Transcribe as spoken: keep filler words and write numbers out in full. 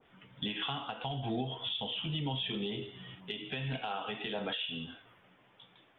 Les freins à tambour sont sous-dimensionnés et peinent à arrêter la machine.